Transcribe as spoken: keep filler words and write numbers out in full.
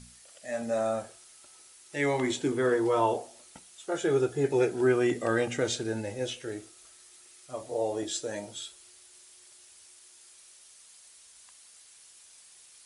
and uh, they always do very well, especially with the people that really are interested in the history of all these things.